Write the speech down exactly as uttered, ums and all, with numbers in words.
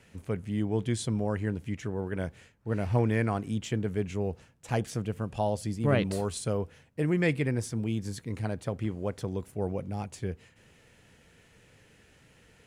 foot view. We'll do some more here in the future where we're gonna we're gonna hone in on each individual types of different policies, even right. more so. And we may get into some weeds and kind of tell people what to look for, what not to.